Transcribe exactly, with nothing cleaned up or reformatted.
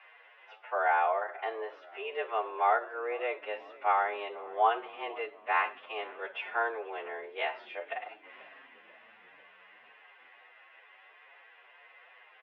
per hour, and the speed of a Margarita Gasparian one-handed backhand return winner yesterday.